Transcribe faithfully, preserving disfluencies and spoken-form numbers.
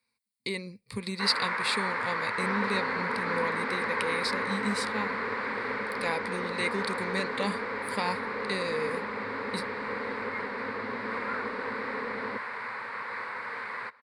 en politisk ambition om at indlemme den nordlige del af Gaza i Israel. Der er blevet lækket dokumenter fra øh,